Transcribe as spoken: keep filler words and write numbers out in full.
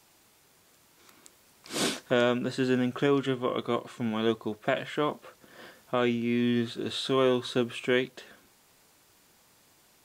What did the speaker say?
Um, this is an enclosure that I got from my local pet shop. I use a soil substrate